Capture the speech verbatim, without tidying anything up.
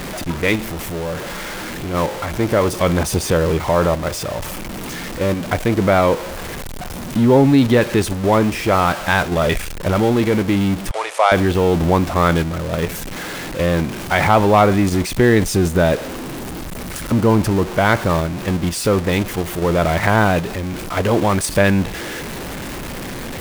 to be thankful for. You know, I think I was unnecessarily hard on myself. And I think about, you only get this one shot at life, and I'm only going to be twenty-five years old one time in my life. And I have a lot of these experiences that I'm going to look back on and be so thankful for that I had, and I don't want to spend